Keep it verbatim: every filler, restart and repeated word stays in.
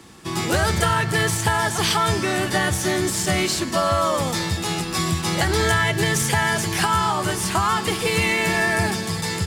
Well, darkness has a hunger that's insatiable, and lightness has a call that's hard to hear.